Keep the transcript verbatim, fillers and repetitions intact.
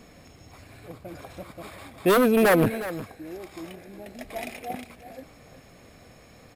Benim yüzümden mi? Benim yüzümden değil,